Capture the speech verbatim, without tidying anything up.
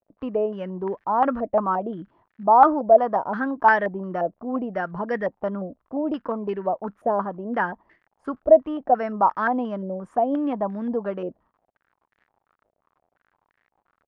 ಹುಟ್ಟಿದೆ ಎಂದು ಆರ್ಭಟ ಮಾಡಿ ಬಾಹುಬಲದ ಅಹಂಕಾರದಿಂದ ಕೂಡಿದ ಭಗದತ್ತನು ಕೂಡಿಕೊಂಡಿರುವ ಉತ್ಸಾಹದಿಂದ ಸುಪ್ರತೀಕವೆಂಬ ಆನೆಯನ್ನು ಸೈನ್ಯದ ಮುಂದುಗಡೆ